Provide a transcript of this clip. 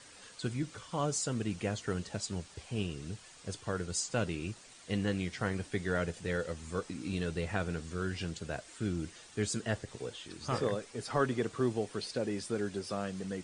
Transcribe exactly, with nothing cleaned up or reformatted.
So if you cause somebody gastrointestinal pain as part of a study, and then you're trying to figure out if they're aver- you know they have an aversion to that food, there's some ethical issues. Huh. So like, it's hard to get approval for studies that are designed to make